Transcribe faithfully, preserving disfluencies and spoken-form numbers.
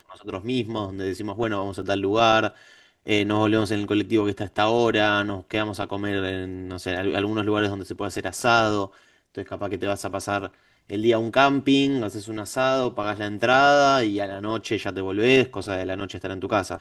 nosotros mismos, donde decimos, bueno, vamos a tal lugar, eh, nos volvemos en el colectivo que está a esta hora, nos quedamos a comer en, no sé, al- algunos lugares donde se puede hacer asado, entonces capaz que te vas a pasar el día a un camping, haces un asado, pagas la entrada y a la noche ya te volvés, cosa de la noche estar en tu casa.